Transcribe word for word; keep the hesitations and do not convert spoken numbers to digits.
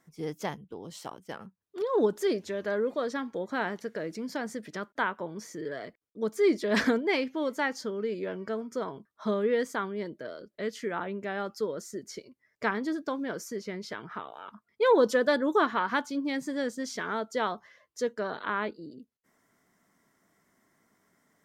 觉得占多少这样？因为我自己觉得如果像博客来这个已经算是比较大公司了，我自己觉得内部在处理员工这种合约上面的 H R 应该要做的事情感觉就是都没有事先想好啊。因为我觉得如果好他今天是真的是想要叫这个阿姨